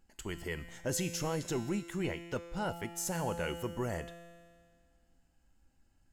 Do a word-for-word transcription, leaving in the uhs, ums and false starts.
with him as he tries to recreate the perfect sourdough for bread.